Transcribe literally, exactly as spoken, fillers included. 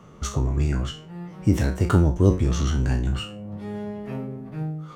como míos y traté como propios sus engaños.